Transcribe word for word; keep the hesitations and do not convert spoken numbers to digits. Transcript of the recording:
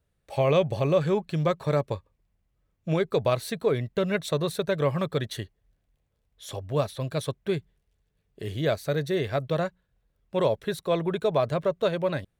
ଫଳ ଭଲ ହେଉ କିମ୍ବା ଖରାପ, ମୁଁ ଏକ ବାର୍ଷିକ ଇଣ୍ଟରନେଟ୍ ସଦସ୍ୟତା ଗ୍ରହଣ କରିଛି। ସବୁ ଆଶଙ୍କା ସତ୍ତ୍ୱେ, ଏହି ଆଶାରେ ଯେ ଏହା ଦ୍ୱାରା ମୋର ଅଫିସ୍ କଲ୍‌ଗୁଡ଼ିକ ବାଧାପ୍ରାପ୍ତ ହେବ ନାହିଁ।